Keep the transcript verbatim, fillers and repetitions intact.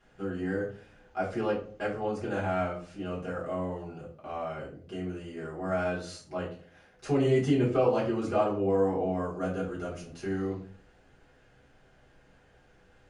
third year, I feel like everyone's gonna have, you know, their own uh game of the year. Whereas like twenty eighteen, it felt like it was God of War or Red Dead Redemption two.